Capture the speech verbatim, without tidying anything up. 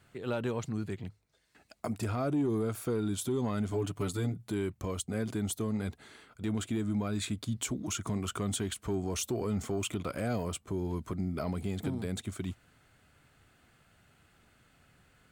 Eller er det også en udvikling? Jamen, de har det jo i hvert fald et stykke vejen i forhold til præsidentposten, alt den stund, at, og det er måske det, at vi meget lige skal give to sekunders kontekst på, hvor stor en forskel der er også på, på den amerikanske og mm. den danske, fordi